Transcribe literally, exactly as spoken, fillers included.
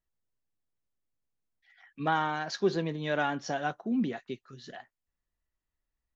Ma scusami l'ignoranza, la cumbia che cos'è?